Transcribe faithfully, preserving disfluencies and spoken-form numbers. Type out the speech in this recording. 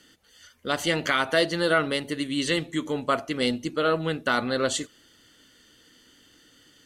La fiancata è generalmente divisa in più compartimenti per aumentarne la sicurezza.